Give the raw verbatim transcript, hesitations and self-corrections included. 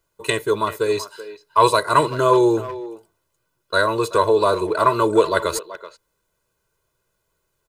Can't Feel My Face. I was like, I don't know. Like, I don't listen to a whole lot of the. I don't know what like a